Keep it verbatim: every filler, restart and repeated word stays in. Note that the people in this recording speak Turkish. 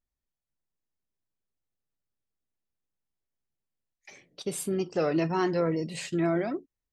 Kesinlikle öyle. Ben de öyle düşünüyorum.